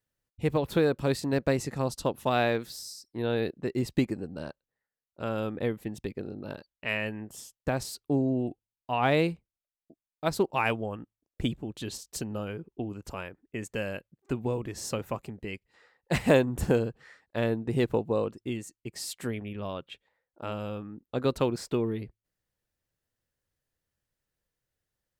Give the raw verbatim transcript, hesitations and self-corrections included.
Hip Hop Twitter posting their basic ass top fives. You know, it's bigger than that. Um, everything's bigger than that, and that's all I. That's all I want people just to know all the time, is that the world is so fucking big, and uh, and the hip hop world is extremely large. Um, I got told a story